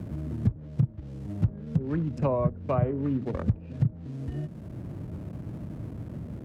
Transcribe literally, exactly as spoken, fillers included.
Retalk by Rework.